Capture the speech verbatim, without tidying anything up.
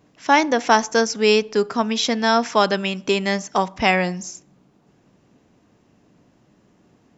find the fastest way to Commissioner for the Maintenance of Parents